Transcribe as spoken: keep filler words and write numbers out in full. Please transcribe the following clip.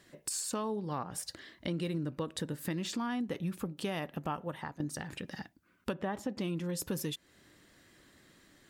so lost in getting the book to the finish line that you forget about what happens after that. But that's a dangerous position.